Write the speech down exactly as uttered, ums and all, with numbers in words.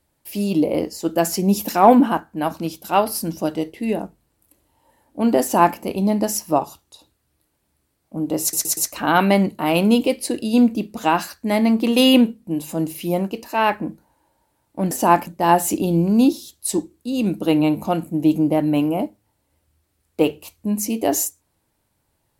viele, so dass sie nicht Raum hatten, auch nicht draußen vor der Tür. Und er sagte ihnen das Wort. Und es kamen einige zu ihm, die brachten einen Gelähmten von Vieren getragen, und sagten, da sie ihn nicht zu ihm bringen konnten wegen der Menge, deckten sie das